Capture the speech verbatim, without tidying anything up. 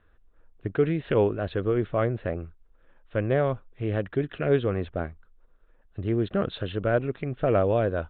The goody thought that a very fine thing, for now he had good clothes on his back, and he was not such a bad looking fellow either.